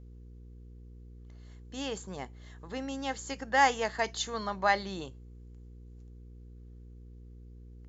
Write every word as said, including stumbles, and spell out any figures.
Песня «Вы меня всегда я хочу на Бали».